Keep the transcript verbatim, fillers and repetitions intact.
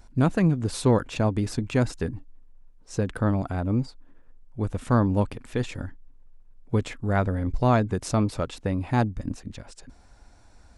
"Nothing of the sort shall be suggested," said Colonel Adams, with a firm look at Fisher, which rather implied that some such thing had been suggested.